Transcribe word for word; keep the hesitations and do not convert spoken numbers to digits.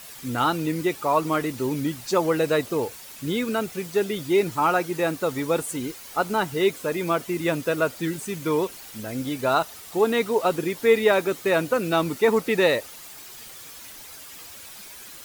ನಾನ್ ನಿಮ್ಗೆ ಕಾಲ್ ಮಾಡಿದ್ದು ನಿಜ ಒಳ್ಳೇದಾಯ್ತು. ನೀವ್ ನನ್ ಫ್ರಿಡ್ಜಲ್ಲಿ ಏನ್ ಹಾಳಾಗಿದೆ ಅಂತ ವಿವರ್ಸಿ ಅದ್ನ ಹೇಗ್ ಸರಿ ಮಾಡ್ತೀರಿ ಅಂತೆಲ್ಲ ತಿಳ್ಸಿದ್ದು ನಂಗೀಗ ಕೊನೆಗೂ ಅದ್ ರಿಪೇರಿ ಆಗತ್ತೆ ಅಂತ ನಂಬಿಕೆ ಹುಟ್ಟಿದೆ.